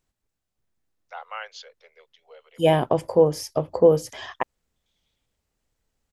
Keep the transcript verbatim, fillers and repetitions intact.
that mindset, then they'll do whatever they want. Yeah, of course, of course.